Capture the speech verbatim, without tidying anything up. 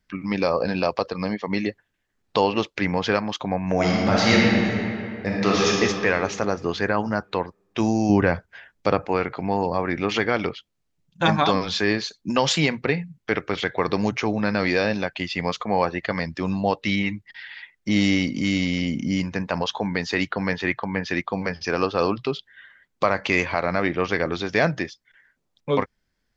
mi lado, en el lado paterno de mi familia, todos los primos éramos como muy impacientes. Entonces, esperar hasta las dos era una tortura para poder como abrir los regalos. Ajá. Entonces, no siempre, pero pues recuerdo mucho una Navidad en la que hicimos como básicamente un motín y, y- y intentamos convencer y convencer y convencer y convencer a los adultos para que dejaran abrir los regalos desde antes.